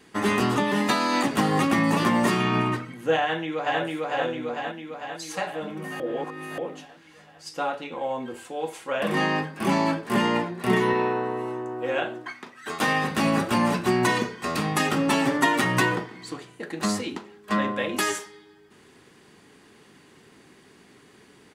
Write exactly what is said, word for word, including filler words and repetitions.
Then you have, you have, you have, you have seven chords starting on the fourth fret. Yeah. So here you can see play bass.